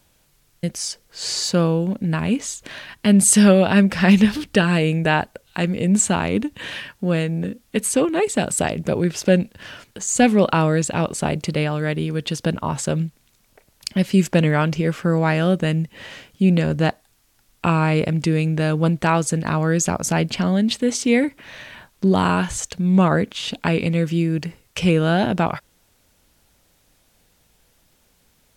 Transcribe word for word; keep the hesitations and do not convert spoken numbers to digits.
It's so nice. And so I'm kind of dying that I'm inside when it's so nice outside. But we've spent several hours outside today already, which has been awesome. If you've been around here for a while, then you know that I am doing the one thousand hours outside challenge this year. Last March, I interviewed Kayla about